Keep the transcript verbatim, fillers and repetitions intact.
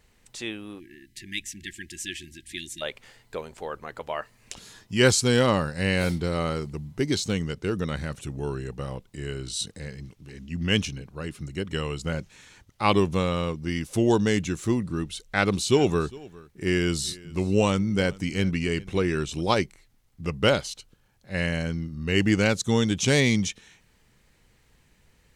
to to make some different decisions, it feels like, going forward, Michael Barr. Yes, they are. And uh, the biggest thing that they're going to have to worry about is, and, and you mentioned it right from the get-go, is that out of uh, the four major food groups, Adam Silver, Adam Silver is, is the one that the N B A players like the best. And maybe that's going to change